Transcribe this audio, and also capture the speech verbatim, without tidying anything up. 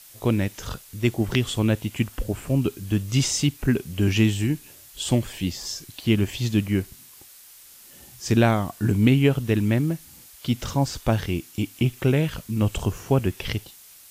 connaître, découvrir son attitude profonde de disciple de Jésus, son Fils, qui est le Fils de Dieu. C'est là le meilleur d'elle-même qui transparaît et éclaire notre foi de chrétien.